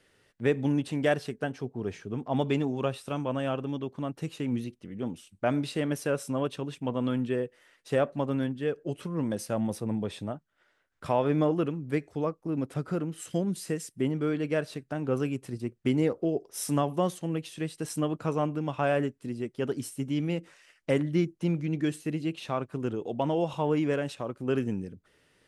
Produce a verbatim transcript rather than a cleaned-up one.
Ve bunun için gerçekten çok uğraşıyordum. Ama beni uğraştıran, bana yardımı dokunan tek şey müzikti, biliyor musun? Ben bir şeye mesela sınava çalışmadan önce, şey yapmadan önce otururum mesela masanın başına. Kahvemi alırım ve kulaklığımı takarım. Son ses beni böyle gerçekten gaza getirecek. Beni o sınavdan sonraki süreçte sınavı kazandığımı hayal ettirecek ya da istediğimi elde ettiğim günü gösterecek şarkıları, o bana o havayı veren şarkıları dinlerim.